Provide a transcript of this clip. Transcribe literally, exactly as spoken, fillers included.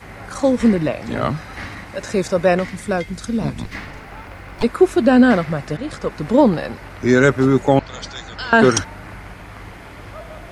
Golvende lijn. Ja. Het geeft daarbij nog een fluitend geluid. Ik hoef het daarna nog maar te richten op de bron en... Hier heb je uw contraststekker. Ah.